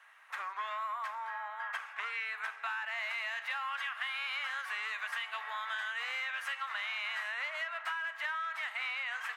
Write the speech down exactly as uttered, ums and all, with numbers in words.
Come on, everybody, join your hands. Every single woman, every single man, everybody join your hands.